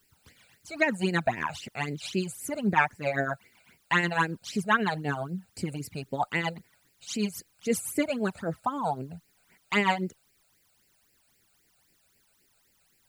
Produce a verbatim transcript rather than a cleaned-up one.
So you've got Zena Bash, and she's sitting back there, and um, she's not an unknown to these people, and she's just sitting with her phone, and